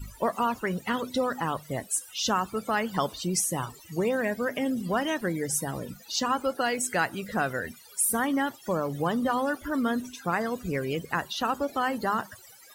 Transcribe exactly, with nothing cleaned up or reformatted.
or offering outdoor outfits, Shopify helps you sell. Wherever and whatever you're selling, Shopify's got you covered. Sign up for a one dollar per month trial period at Shopify dot com.